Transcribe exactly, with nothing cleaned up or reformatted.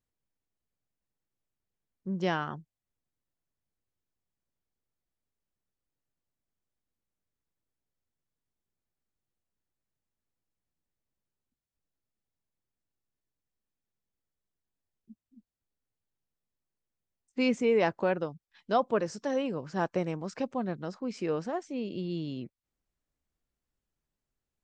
Ya. Sí, sí, de acuerdo. No, por eso te digo, o sea, tenemos que ponernos juiciosas y,